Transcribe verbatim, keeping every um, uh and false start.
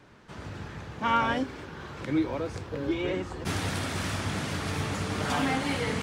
Hi. Can we order? Uh, yes.